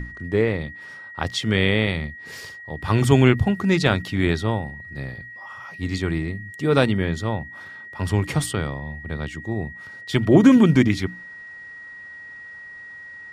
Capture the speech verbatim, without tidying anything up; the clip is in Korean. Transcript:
근데 아침에 어, 방송을 펑크내지 않기 위해서 네, 막 이리저리 뛰어다니면서 방송을 켰어요. 그래가지고 지금 모든 분들이 지금